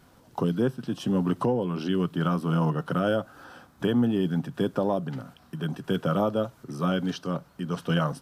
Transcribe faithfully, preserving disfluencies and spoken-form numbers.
koje je desetljećima oblikovalo život i razvoj ovoga kraja, temelj je identiteta Labina, identiteta rada, zajedništva i dostojanstva.